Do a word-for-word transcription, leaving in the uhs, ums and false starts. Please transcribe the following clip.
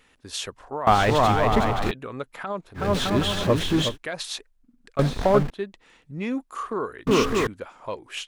The surprise depicted on the countenances of his guests imparted new courage to the host.